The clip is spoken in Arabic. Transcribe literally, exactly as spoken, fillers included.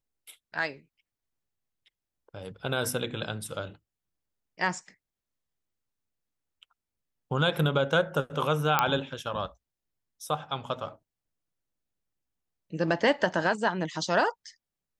ايوه. طيب أنا أسألك الآن سؤال. اسك. هناك نباتات تتغذى على الحشرات، صح أم خطأ؟ نباتات تتغذى عن الحشرات؟